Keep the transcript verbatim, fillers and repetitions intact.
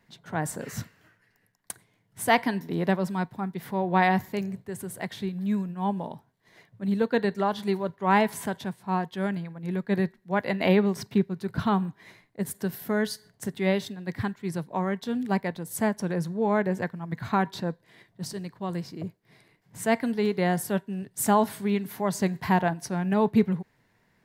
crisis. Secondly, that was my point before, why I think this is actually new normal. When you look at it logically, what drives such a far journey, when you look at it, what enables people to come, it's the first situation in the countries of origin, like I just said, so there's war, there's economic hardship, there's inequality. Secondly, there are certain self-reinforcing patterns. So I know people who